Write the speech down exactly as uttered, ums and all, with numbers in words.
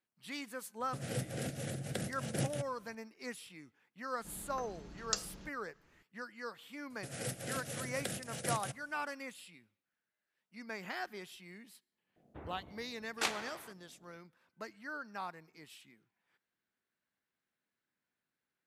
Jesus loves you. You're more than an issue. You're a soul. You're a spirit. You're, you're human. You're a creation of God. You're not an issue. You may have issues, like me and everyone else in this room, but you're not an issue.